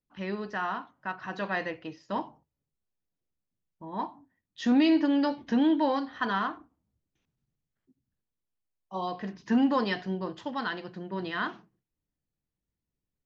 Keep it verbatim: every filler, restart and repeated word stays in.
배우자가 가져가야 될 게 있어. 어? 주민등록 등본 하나. 어, 그래, 등본이야, 등본. 초본 아니고 등본이야.